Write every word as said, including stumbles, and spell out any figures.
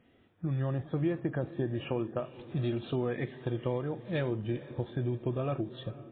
L'Unione Sovietica si è disciolta ed il suo ex territorio è oggi posseduto dalla Russia.